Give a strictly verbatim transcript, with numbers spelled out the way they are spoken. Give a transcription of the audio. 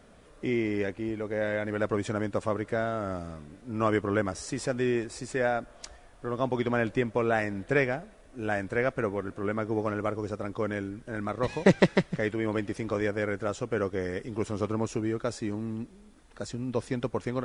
y aquí lo que a nivel de aprovisionamiento a fábrica no había problemas. Sí se, han de, sí se ha prolongado un poquito más en el tiempo la entrega, la entrega, pero por el problema que hubo con el barco que se atrancó en el, en el Mar Rojo, que ahí tuvimos veinticinco días de retraso, pero que incluso nosotros hemos subido casi un casi un doscientos por ciento